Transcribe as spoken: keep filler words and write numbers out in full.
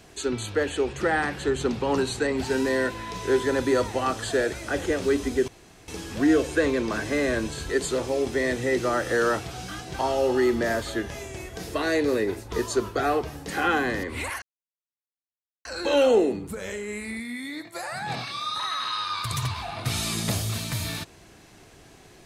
Some special tracks or some bonus things in there. There's going to be a box set. I can't wait to get the real thing in my hands. It's the whole Van Hagar era, all remastered. Finally, it's about time. Boom! Baby.